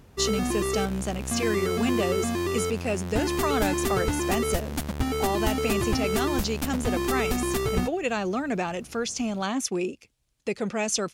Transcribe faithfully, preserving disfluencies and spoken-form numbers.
systems and exterior windows is because those products are expensive. All that fancy technology comes at a price, and boy did I learn about it firsthand last week. The compressor